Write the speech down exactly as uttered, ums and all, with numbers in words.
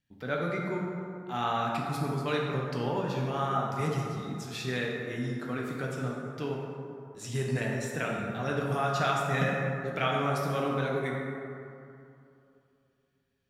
u pedagogiku a Kiku jsme pozvali proto, že má dvě děti, což je její kvalifikace na to z jedné strany, ale druhá část je, že právě má studovanou pedagogiku.